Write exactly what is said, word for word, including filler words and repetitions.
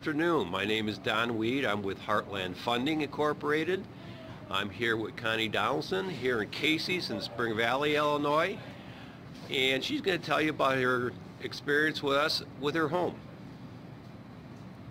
Good afternoon. My name is Don Weed. I'm with Heartland Funding Incorporated. I'm here with Connie Donaldson here in Casey's in Spring Valley, Illinois, and she's going to tell you about her experience with us with her home.